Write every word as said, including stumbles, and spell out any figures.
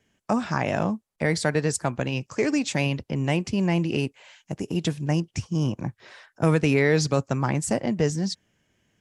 Ohio. Eric started his company, Clearly Trained, in nineteen ninety-eight at the age of nineteen. Over the years, both the mindset and business